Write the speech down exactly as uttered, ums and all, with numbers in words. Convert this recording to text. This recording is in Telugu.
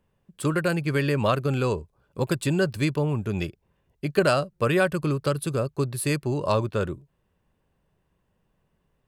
చూడటానికి వెళ్ళే మార్గంలో ఒక చిన్న ద్వీపం ఉంటుంది, ఇక్కడ పర్యాటకులు తరచుగా కొద్దిసేపు ఆగుతారు.